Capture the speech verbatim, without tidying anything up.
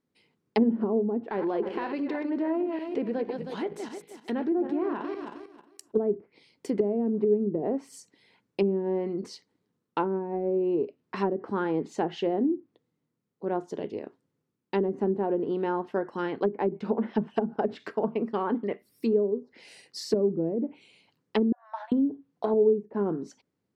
and how much I like having during the day, they'd be like, what? And I'd be like, yeah, like today I'm doing this, and I had a client session. What else did I do? And I sent out an email for a client. Like, I don't have that much going on, and it feels so good. And the money always comes.